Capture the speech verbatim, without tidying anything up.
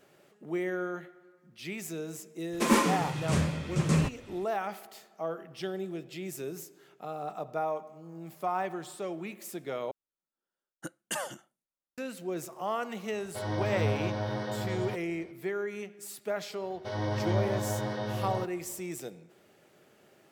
where Jesus is at. Now, when we left our journey with Jesus uh, about five or so weeks ago, Jesus was on his way to a very special, joyous holiday season.